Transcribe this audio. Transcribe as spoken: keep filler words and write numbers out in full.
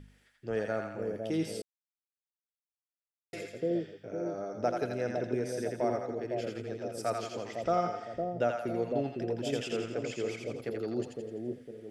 Noi eram ok. Dacă ne trebuie să repar acoperișul, vine de sat și mă ajuta. Dacă eu nu, te mă ducem și ajutăm și eu și mă chem găluși.